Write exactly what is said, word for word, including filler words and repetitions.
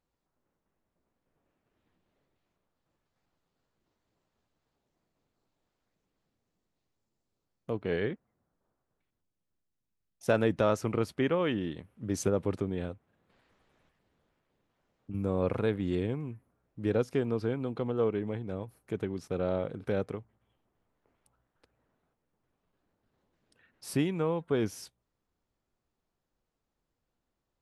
Ok. O sea, necesitabas un respiro y viste la oportunidad. No, re bien. Vieras que, no sé, nunca me lo habría imaginado que te gustara el teatro. Sí, no, pues